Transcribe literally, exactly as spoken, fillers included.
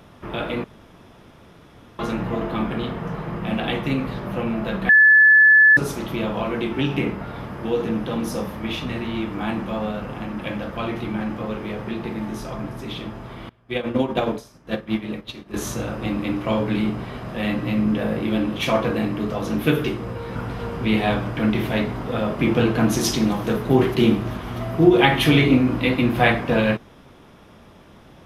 uh, in thousand crore company, and I think from the which we have already built in, both in terms of visionary manpower and, and the quality manpower we have built in in this organization, we have no doubts that we will achieve this uh, in, in probably in, in uh, even shorter than two thousand fifty. We have twenty-five uh, people consisting of the core team who actually in, in fact uh,